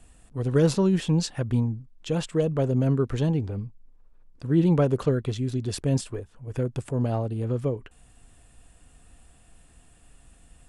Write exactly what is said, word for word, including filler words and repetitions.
Where the resolutions have been just read by the member presenting them, the reading by the clerk is usually dispensed with, without the formality of a vote.